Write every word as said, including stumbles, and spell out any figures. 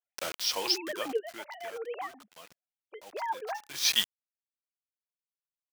Als Schauspieler führt Gerd Brüggemann auch selbst Regie.